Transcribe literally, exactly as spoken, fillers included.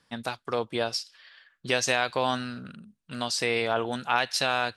herramientas propias, ya sea con, no sé, algún hacha